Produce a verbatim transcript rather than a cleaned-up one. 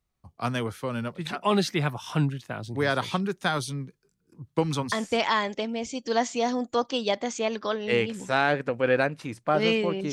And they were phoning up. Did you honestly have one hundred thousand? We had one hundred thousand bums on... Antes, antes, Messi, tú le hacías un toque y ya te hacía el gol. Exacto, pero eran chispazos sí. porque